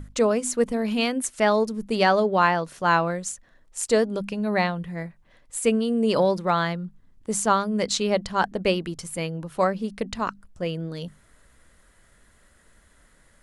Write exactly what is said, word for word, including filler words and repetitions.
Joyce, with her hands filled with the yellow wildflowers, stood looking around her, singing the old rhyme, the song that she had taught the baby to sing before he could talk plainly.